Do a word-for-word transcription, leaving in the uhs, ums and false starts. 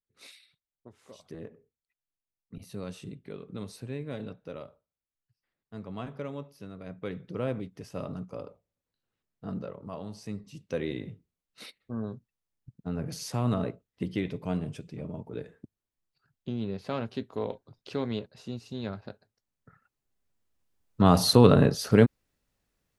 そっか。して、忙しいけど、でもそれ以外だったら、なんか前から思ってたのが、やっぱりドライブ行ってさ、なんか、なんだろう、まあ温泉地行ったり、うん。なんだっけ、サウナできるとかあんじゃん、ちょっと山奥で。いいね。サウナ結構興味津々やん。さまあそうだね、それ